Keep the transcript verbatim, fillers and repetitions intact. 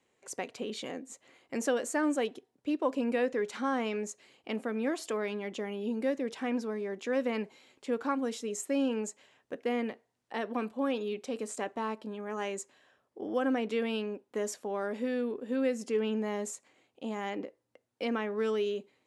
expectations. And so it sounds like people can go through times, and from your story and your journey, you can go through times where you're driven to accomplish these things, but then at one point you take a step back and you realize, what am I doing this for? Who who is doing this? And am I really